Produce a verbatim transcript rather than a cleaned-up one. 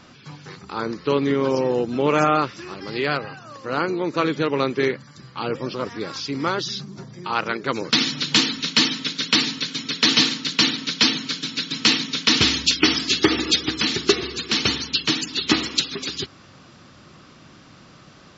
Antonio Mora al manillar, Fran González al volante, Alfonso García. Sin más, arrancamos.